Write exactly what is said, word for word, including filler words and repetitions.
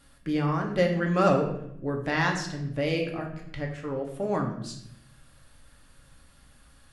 Beyond and remote were vast and vague architectural forms.